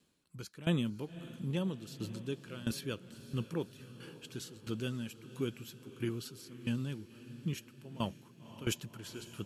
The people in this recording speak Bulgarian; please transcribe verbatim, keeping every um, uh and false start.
Безкрайният Бог няма да създаде краен свят. Напротив, ще създаде нещо, което се покрива със самия Него. Нищо по-малко. Той ще присъства